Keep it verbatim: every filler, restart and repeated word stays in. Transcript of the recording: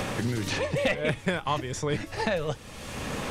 Good mood. Obviously.